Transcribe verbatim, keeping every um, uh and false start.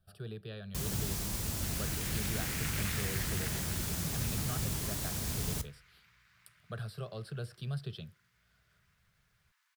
S Q L A P I on your database, but it gives you access control so that you can, I mean, it's not like direct access to the database. But Hasura also does schema stitching.